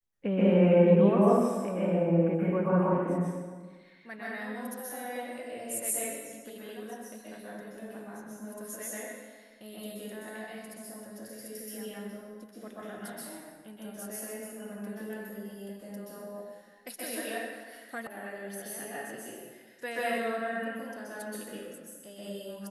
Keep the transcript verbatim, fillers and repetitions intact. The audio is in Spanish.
Eh, ¿y vos, eh, qué tipo de hobbies tenés? Bueno, a mí me gusta hacer eh, series y películas, es realmente lo que más me gusta hacer. Eh, yo ahorita en estos momentos estoy estudiando tipo por la noche, entonces normalmente durante el día intento estudiar para la universidad y así, pero normalmente me gustan las películas. Eh, me